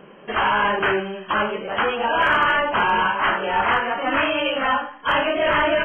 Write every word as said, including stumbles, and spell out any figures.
나는 아기가 네가 아가 아기야 아가 편이가 아기들 아기야